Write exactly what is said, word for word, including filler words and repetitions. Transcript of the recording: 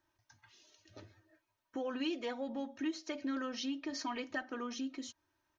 Pour lui, des robots plus technologiques sont l'étape logique suivante.